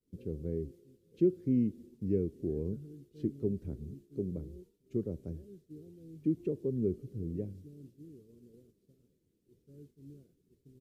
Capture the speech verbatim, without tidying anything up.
trở về trước khi giờ của sự công thẳng, công bằng. Chúa ra tay. Chúa cho con người có thời gian.